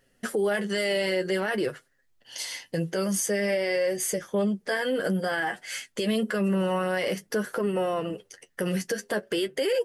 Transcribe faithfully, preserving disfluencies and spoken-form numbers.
jugar de, de varios. Entonces se juntan, onda, tienen como estos como, como estos tapetes